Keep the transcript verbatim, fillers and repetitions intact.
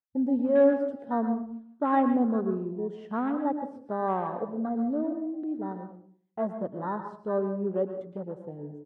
In the years to come, thy memory will shine like a star over my lonely life, as that last story you read together says.